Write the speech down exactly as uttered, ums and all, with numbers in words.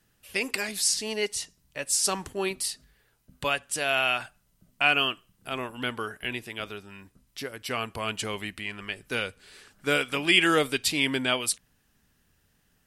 think I've seen it at some point, but uh, I don't. I don't remember anything other than J- John Bon Jovi being the the the the leader of the team, and that was